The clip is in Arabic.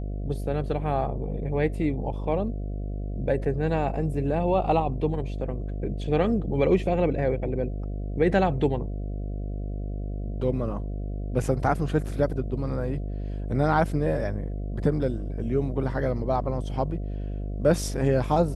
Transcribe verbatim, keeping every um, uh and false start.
بص انا بصراحه هوايتي مؤخرا بقيت ان انا انزل القهوه العب دومنه مش شطرنج. الشطرنج ما بلاقوش في اغلب القهاوي، خلي بالك. بقيت العب دومنه. دومنا. بس انت عارف مشكلتي في لعبه الدومنه انا ايه؟ ان انا عارف ان هي يعني بتملى ال- اليوم وكل حاجه لما بلعب انا وصحابي. بس هي حظ